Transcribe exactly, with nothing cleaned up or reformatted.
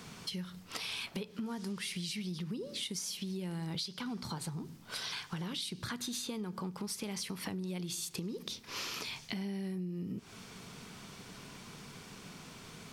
Mais moi, donc, je suis Julie Louis, je suis, euh, j'ai quarante-trois ans. Voilà, je suis praticienne donc, en constellation familiale et systémique. Euh,